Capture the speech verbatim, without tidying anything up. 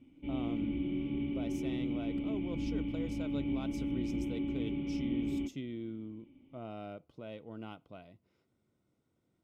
um, by saying like, oh, well, sure, players have like lots of reasons they could choose to uh, play or not play.